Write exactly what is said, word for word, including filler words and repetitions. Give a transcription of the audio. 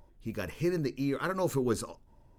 He got hit in the ear. I don't know if it was